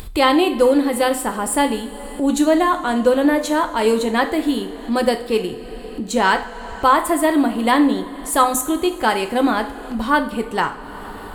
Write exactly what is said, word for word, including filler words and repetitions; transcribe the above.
त्याने दोन हजार सहा साली उज्ज्वला आंदोलनाच्या आयोजनातही मदत केली, ज्यात पाच हजार महिलांनी सांस्कृतिक कार्यक्रमात भाग घेतला.